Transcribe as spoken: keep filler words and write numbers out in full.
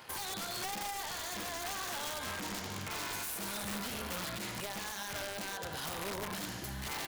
Some people got a lot of hope.